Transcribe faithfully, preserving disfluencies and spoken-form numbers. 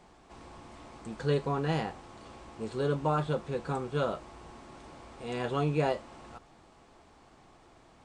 You click on that. This little box up here comes up. And as long as you got